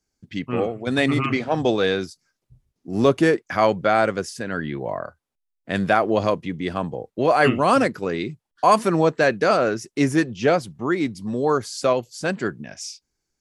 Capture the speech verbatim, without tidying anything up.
people mm. when they need mm-hmm. to be humble is look at how bad of a sinner you are. And that will help you be humble. Well, ironically, often what that does is it just breeds more self-centeredness.